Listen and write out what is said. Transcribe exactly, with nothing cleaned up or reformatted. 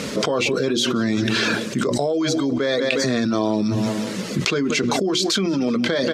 partial edit screen. You can always go back and um, play with your course tune on the pad